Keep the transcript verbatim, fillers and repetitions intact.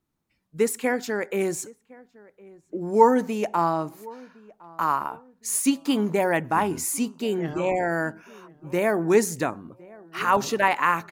This character is worthy of uh, seeking their advice, seeking their their wisdom. How should I act